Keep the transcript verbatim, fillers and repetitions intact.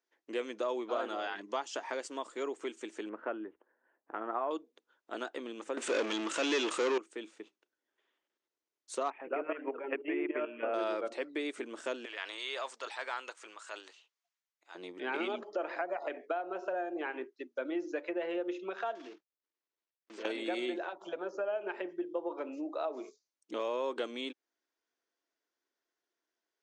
جامد قوي بقى. انا ايوه يعني بعشق حاجه اسمها خيار وفلفل في المخلل. يعني انا اقعد انقي من المفلفل من المخلل الخيار والفلفل. صح لا كده. انت بيبقوا بتحب ايه جامدين في يا ال... اسطى بيبقوا جامدين. بتحب ايه في المخلل؟ يعني ايه افضل حاجه عندك في المخلل؟ يعني يعني انا ايه اكتر حاجه احبها مثلا يعني بتبقى مزه كده، هي مش مخلل زي يعني جنب ايه؟ الاكل مثلا احب البابا غنوج قوي. اه جميل.